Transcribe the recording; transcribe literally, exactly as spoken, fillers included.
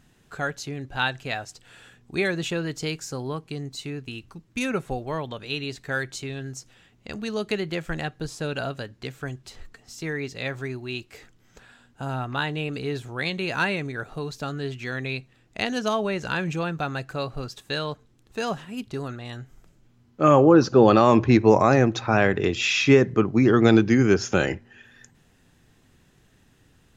Cartoon Podcast. We are the show that takes a look into the beautiful world of eighties cartoons, and we look at a different episode of a different series every week. Uh, my name is Randy. I am your host on this journey, and as always, I'm joined by my co-host Phil. Phil, how you doing, man? Oh, what is going on, people? I am tired as shit, but we are going to do this thing.